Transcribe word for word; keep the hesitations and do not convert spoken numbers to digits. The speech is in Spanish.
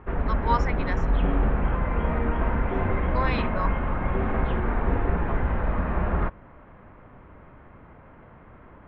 No puedo seguir así. Bueno.